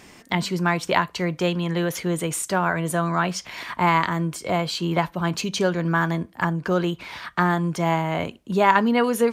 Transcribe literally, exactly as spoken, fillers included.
And she was married to the actor Damian Lewis, who is a star in his own right. Uh, and uh, she left behind two children, Man and, and Gully. And uh, yeah, I mean, it was a